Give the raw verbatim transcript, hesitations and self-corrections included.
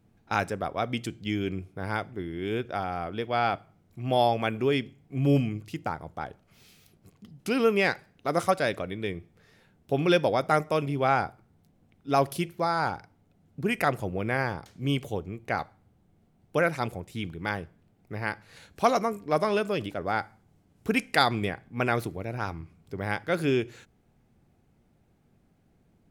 อาจจะแบบว่ามีจุดยืนนะครับหรืออ่าเรียกว่ามองมันด้วยมุมที่ต่างออกไปซึ่งเรื่องนี้เราต้องเข้าใจก่อนนิดนึงผมเลยบอกว่าตั้งต้นที่ว่าเราคิดว่าพฤติกรรมของหัวหน้ามีผลกับวัฒนธรรมของทีมหรือไม่นะฮะเพราะเราต้องเราต้องเริ่มต้นอย่างนี้ก่อนว่าพฤติกรรมเนี่ยมันนำสู่วัฒนธรรมถูกไหมฮะก็คือ